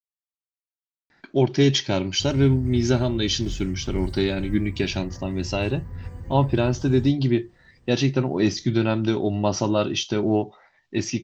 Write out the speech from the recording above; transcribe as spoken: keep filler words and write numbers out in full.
ortaya çıkarmışlar ve bu mizah anlayışını sürmüşler ortaya, yani günlük yaşantıdan vesaire. Ama Prens'te dediğin gibi gerçekten o eski dönemde o masalar, işte o eski